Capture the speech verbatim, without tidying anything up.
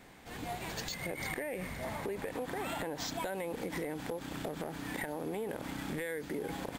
That's gray, flea bitten gray. And a stunning example of a palomino. Very beautiful.